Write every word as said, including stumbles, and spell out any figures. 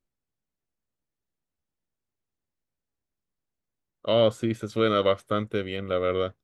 Oh, sí, se suena bastante bien, la verdad.